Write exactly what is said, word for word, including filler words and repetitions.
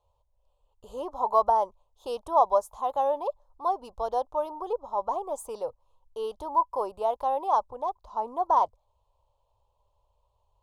হে ভগৱান, সেইটো অৱস্থাৰ কাৰণে মই বিপদত পৰিম বুলি ভবাই নাছিলোঁ। এইটো মোক কৈ দিয়াৰ কাৰণে আপোনাক ধন্যবাদ।